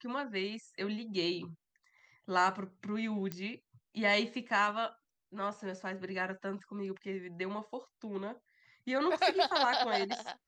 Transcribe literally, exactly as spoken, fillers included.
que uma vez eu liguei lá pro, pro Yudi, e aí ficava. Nossa, meus pais brigaram tanto comigo porque deu uma fortuna. E eu não consegui falar com eles.